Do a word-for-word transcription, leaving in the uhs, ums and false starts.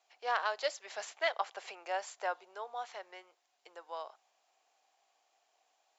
Yeah, I'll just with a snap of the fingers there will be no more famine in the world